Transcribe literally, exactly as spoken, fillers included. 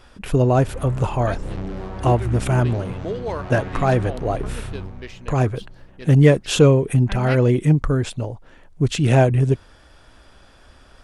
for the life of the hearth, of the family, that private life, private, and yet so entirely impersonal, which he had hitherto